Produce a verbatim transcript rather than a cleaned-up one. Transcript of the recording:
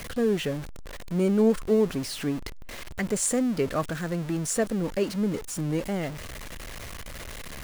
closure near North Audley Street and descended after having been seven or eight minutes in the air.